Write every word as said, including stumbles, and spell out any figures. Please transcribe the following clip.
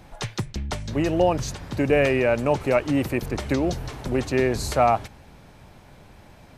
We launched today uh, Nokia E fifty-two, which is uh,